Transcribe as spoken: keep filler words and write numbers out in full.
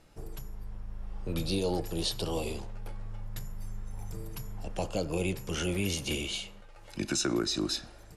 К делу пристроил. А пока, говорит, поживи здесь. И ты согласился?